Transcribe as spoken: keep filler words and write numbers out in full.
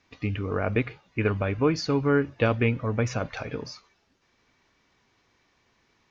into Arabic either by voice-over, dubbing, or by subtitles.